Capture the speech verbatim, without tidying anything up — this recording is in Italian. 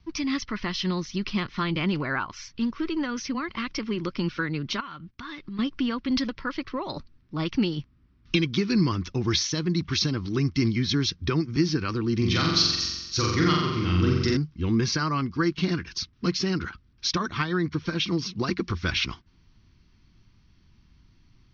LinkedIn has professionals you can't find anywhere else, including those who aren't actively looking for a new job, but might be open to the perfect role, like me. In a given month, over seventy percent of LinkedIn users don't visit other leading jobs. So if you're not looking on LinkedIn, you'll miss out on great candidates, like Sandra. Start hiring professionals like a professional.